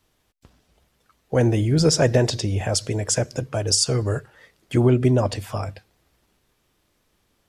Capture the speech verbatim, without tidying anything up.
When the user's identity has been accepted by the server, you will be notified.